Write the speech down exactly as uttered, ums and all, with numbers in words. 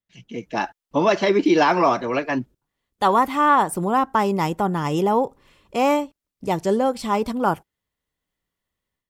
เกะกะผมว่าใช้วิธีล้างหลอดเอาแล้วกันแต่ว่าถ้าสมมุติว่าไปไหนต่อไหนแล้วเอ๊ะอยากจะเลิกใช้ทั้งหลอด